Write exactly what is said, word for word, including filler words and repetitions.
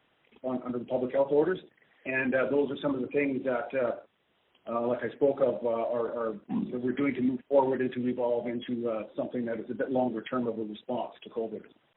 on, under the public health orders. And uh, those are some of the things that, uh, uh, like I spoke of, uh, are, are that we're doing to move forward and to evolve into uh, something that is a bit longer term of a response to COVID.